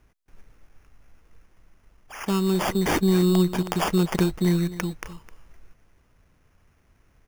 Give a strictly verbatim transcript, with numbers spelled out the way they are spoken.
Самые смешные мультики смотреть на ютуб.